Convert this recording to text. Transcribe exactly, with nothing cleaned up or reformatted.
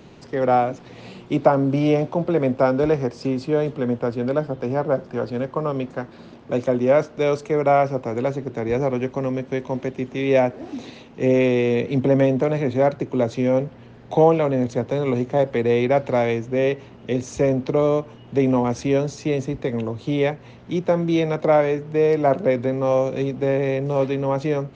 quebradas, y también complementando el ejercicio de implementación de la estrategia de reactivación económica, la Alcaldía de Dos Quebradas, a través de la Secretaría de Desarrollo Económico y Competitividad, eh, implementa un ejercicio de articulación con la Universidad Tecnológica de Pereira a través del Centro de Innovación, Ciencia y Tecnología, y también a través de la red de nodos de, de, nodos de innovación